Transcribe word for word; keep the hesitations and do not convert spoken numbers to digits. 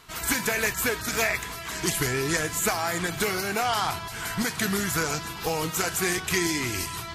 sind der letzte Dreck. Ich will jetzt einen Döner mit Gemüse und Tzatziki.